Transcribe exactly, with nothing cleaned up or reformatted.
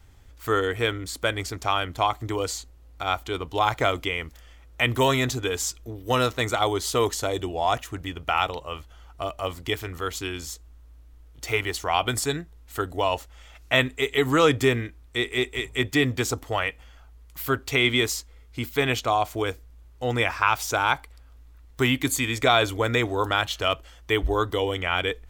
for him spending some time talking to us after the Blackout game. And going into this, one of the things I was so excited to watch would be the battle of uh, of Giffen versus Tavius Robinson for Guelph. And it, it really didn't it, it, it didn't disappoint. For Tavius, he finished off with only a half sack, but you could see these guys, when they were matched up, they were going at it.